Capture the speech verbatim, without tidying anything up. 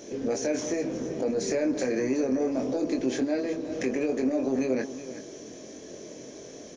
basarse cuando se han transgredido normas constitucionales que creo que no ha ocurrido en el